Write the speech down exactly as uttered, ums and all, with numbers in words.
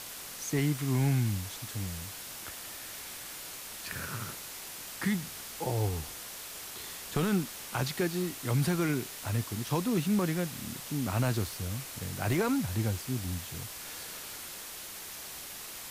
Save room 신청해요. 그, 어, 저는 아직까지 염색을 안 했거든요. 저도 흰머리가 좀 많아졌어요. 네, 날이 가면 날이 갈수록 늘죠.